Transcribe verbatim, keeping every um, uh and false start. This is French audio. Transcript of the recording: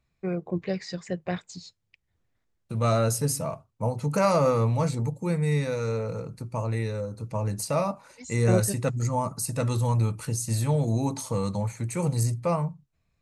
euh, complexe sur cette partie. Bah, c'est ça. Bah, en tout cas, euh, moi, j'ai beaucoup aimé euh, te parler, euh, te parler de ça. Oui, Et c'était euh, si tu as intéressant. besoin, si tu besoin de précision ou autre euh, dans le futur, n'hésite pas, hein.